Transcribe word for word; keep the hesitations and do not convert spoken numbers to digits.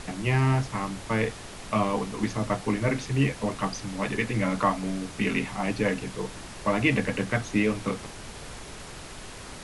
Ikannya sampai, eee, untuk wisata kuliner di sini lengkap semua, jadi tinggal kamu pilih aja gitu. Apalagi dekat-dekat sih untuk